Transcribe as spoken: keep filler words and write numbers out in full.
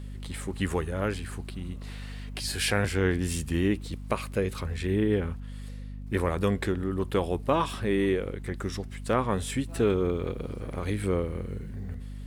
qu'il faut qu'il voyage, il faut qu'il, qu'il se change les idées, qu'il parte à l'étranger. Et voilà, donc l'auteur repart et quelques jours plus tard, ensuite, euh, arrive